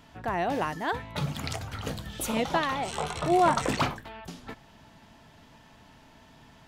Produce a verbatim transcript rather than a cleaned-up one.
까요, 라나? 제발. 우와.